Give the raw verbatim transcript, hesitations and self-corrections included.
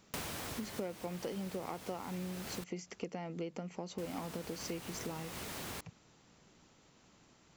This could have prompted him to utter unsophisticated and blatant falsehood in order to save his life.